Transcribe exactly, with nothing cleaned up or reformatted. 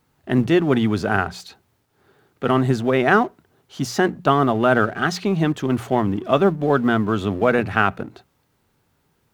and did what he was asked. But on his way out, he sent Don a letter asking him to inform the other board members of what had happened.